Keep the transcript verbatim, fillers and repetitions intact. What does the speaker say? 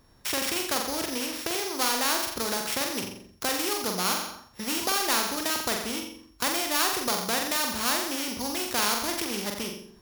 શશિ કપૂરની ફિલ્મવાલાઝ પ્રોડક્શનની કલયુગમાં રીમા લાગુના પતિ અને રાજ બબ્બરના ભાઈની ભૂમિકા ભજવી હતી.